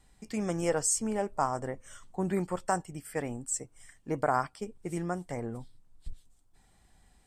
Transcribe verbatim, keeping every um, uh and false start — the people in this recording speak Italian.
vestito in maniera simile al padre, con due importanti differenze: le brache ed il mantello.